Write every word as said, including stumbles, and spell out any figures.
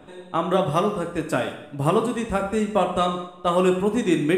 আমরা ভালো থাকতে চাই। ভালো যদি থাকতেই পারতাম তাহলে প্রতিদিন